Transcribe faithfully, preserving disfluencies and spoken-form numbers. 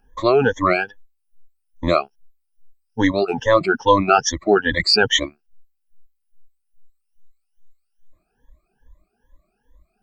Clone a thread? No. We will encounter clone not supported exception.